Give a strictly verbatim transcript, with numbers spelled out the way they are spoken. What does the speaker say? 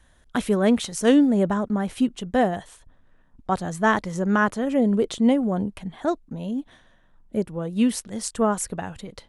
I feel anxious only about my future birth, but as that is a matter in which no one can help me, it were useless to ask about it.